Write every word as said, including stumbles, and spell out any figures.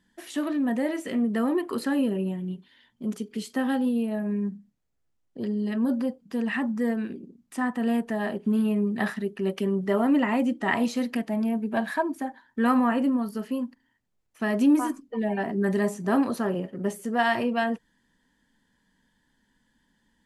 في شغل المدارس ان دوامك قصير يعني. انت بتشتغلي أم، لمدة لحد ساعة تلاتة اتنين اخرك، لكن الدوام العادي بتاع اي شركة تانية بيبقى الخمسة اللي هو مواعيد الموظفين. فدي ميزة صح. المدرسة، دوام قصير. بس بقى ايه بقى